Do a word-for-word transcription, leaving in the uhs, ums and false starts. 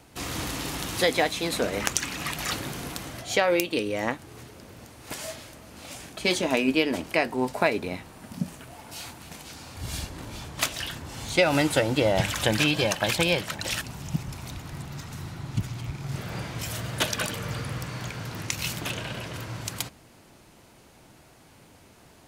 再加清水，下入一点盐。天气还有点冷，盖锅快一点。现在我们准一点，准备一点白菜叶子。